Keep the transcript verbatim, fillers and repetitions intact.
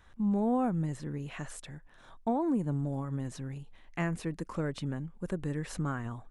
"More misery, Hester, only the more misery," answered the clergyman with a bitter smile.